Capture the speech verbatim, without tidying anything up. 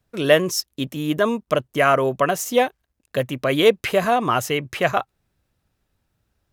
lens इतीदं प्रत्यारोपणस्य कतिपयेभ्यः मासेभ्यः